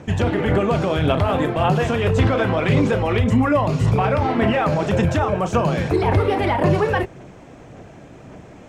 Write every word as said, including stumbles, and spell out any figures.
Yo que pico loco en la radio, ¿vale? Soy el chico de Molins, de Molins Moulons. Marón me llamo, yo te llamo, soy la rubia de la radio, voy mar...